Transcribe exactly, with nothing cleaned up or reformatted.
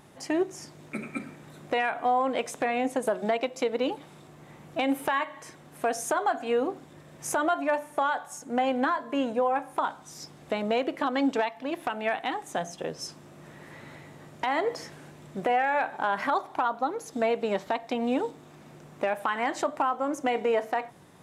Toots, their own experiences of negativity. In fact, for some of you, some of your thoughts may not be your thoughts. They may be coming directly from your ancestors. And their uh, health problems may be affecting you. Their financial problems may be affecting